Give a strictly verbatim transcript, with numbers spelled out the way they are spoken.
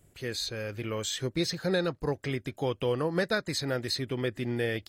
ποιες δηλώσεις, οι οποίες είχαν ένα προκλητικό τόνο μετά τη συνάντησή του με την